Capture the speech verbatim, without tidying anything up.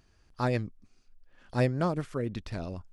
I am I am not afraid to tell.